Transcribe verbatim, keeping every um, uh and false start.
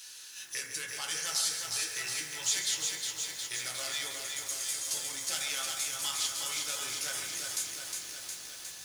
entre parejas del mismo sexo en la radio comunitaria más oída del Caribe.